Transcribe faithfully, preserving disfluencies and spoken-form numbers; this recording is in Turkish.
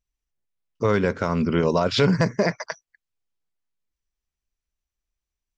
Öyle kandırıyorlar.